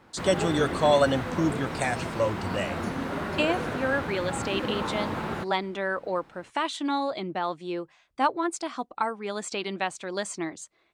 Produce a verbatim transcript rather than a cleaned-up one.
Schedule your call and improve your cash flow today. If you're a real estate agent, lender, or professional in Bellevue that wants to help our real estate investor listeners,